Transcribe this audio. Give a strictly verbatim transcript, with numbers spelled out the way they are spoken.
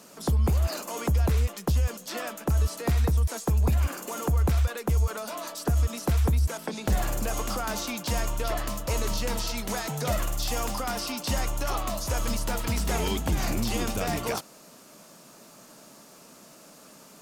Oh, we gotta hit the gym, gym. Understand this, no testing we wanna work, I better get with her. Stephanie, Stephanie, Stephanie. Never cry, she jacked up. In the gym, she racked up. She don't cry, she jacked up. Stephanie, Stephanie, Stephanie. Gym bag goes.